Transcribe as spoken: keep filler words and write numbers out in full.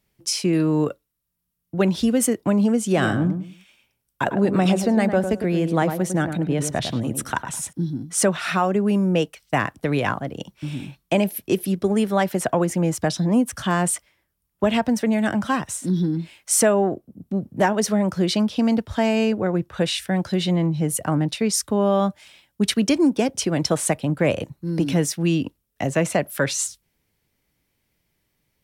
to when he was when he was young. Yeah. Uh, we, my, my husband and I both agreed, agreed life was not going to be a special needs class. Mm-hmm. So how do we make that the reality? Mm-hmm. And if if you believe life is always going to be a special needs class, what happens when you're not in class? Mm-hmm. So that was where inclusion came into play, where we pushed for inclusion in his elementary school, which we didn't get to until second grade mm-hmm. because we, as I said, first